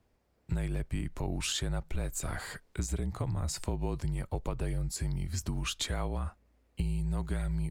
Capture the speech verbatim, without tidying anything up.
Najlepiej połóż się na plecach, z rękoma swobodnie opadającymi wzdłuż ciała i nogami